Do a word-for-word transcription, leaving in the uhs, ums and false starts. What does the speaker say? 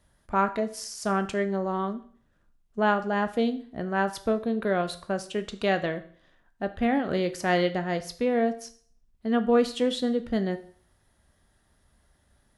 pockets sauntering along, loud laughing, and loud-spoken girls clustered together, apparently excited to high spirits, and a boisterous independence.